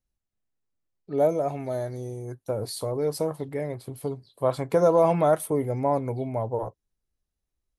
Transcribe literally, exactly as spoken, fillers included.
لا لا، هم يعني الت- السعودية صرفت جامد في الفيلم، فعشان كده بقى هم عرفوا يجمعوا النجوم مع بعض.